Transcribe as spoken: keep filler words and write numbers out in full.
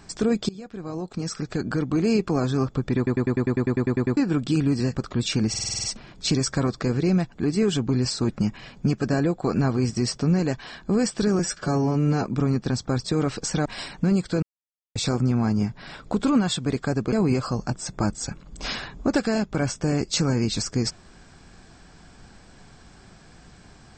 С тройки я приволок несколько горбылей и положил их поперек, и другие люди подключились. Через короткое время людей уже были сотни. Неподалеку, на выезде из туннеля, выстроилась колонна бронетранспортеров, но никто не обращал внимания. К утру наши баррикады были, я уехал отсыпаться. Вот такая простая человеческая история.